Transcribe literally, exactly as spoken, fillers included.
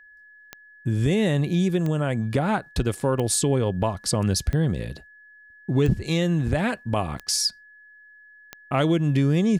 Then, even when I got to the fertile soil box on this pyramid, within that box, I wouldn't do any